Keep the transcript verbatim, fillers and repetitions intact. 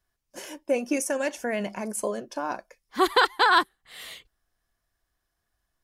Thank you so much for an excellent talk.